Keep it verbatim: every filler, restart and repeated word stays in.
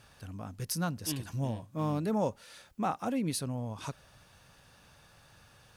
ってのはまあ別なんですけども、うんうんうん、でもまあある意味その発